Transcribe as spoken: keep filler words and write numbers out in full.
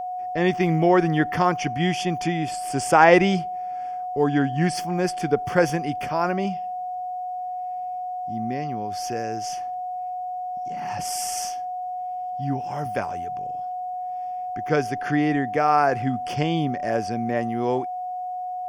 anything more than your contribution to society or your usefulness to the present economy? Emmanuel says, yes, you are valuable. Because the Creator God who came as Emmanuel